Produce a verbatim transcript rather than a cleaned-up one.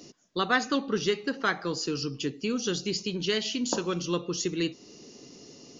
L'abast del projecte fa que els seus objectius es distingeixin segons la possibilitat